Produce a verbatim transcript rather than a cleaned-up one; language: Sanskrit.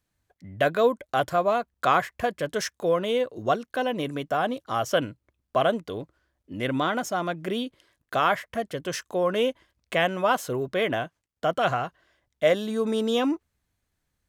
डगौट् अथवा काष्ठचतुष्कोणे वल्कलनिर्मितानि आसन्, परन्तु निर्माणसामग्री काष्ठचतुष्कोणे क्यान्वास्रूपेण, ततः एल्यूमिनियम्